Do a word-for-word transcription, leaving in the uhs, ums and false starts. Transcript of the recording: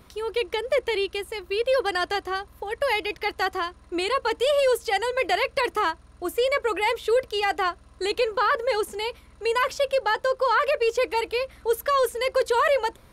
लड़कियों के गंदे तरीके से वीडियो बनाता था, फोटो एडिट करता था। मेरा पति ही उस चैनल में डायरेक्टर था, उसी ने प्रोग्राम शूट किया था। लेकिन बाद में उसने मीनाक्षी की बातों को आगे पीछे करके उसका उसने कुछ और ही मत